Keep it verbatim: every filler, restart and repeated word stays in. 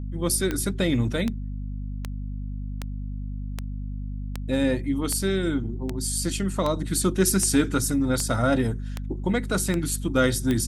E você, você tem, não tem? É, e você, você tinha me falado que o seu T C C está sendo nessa área. Como é que está sendo estudar isso daí?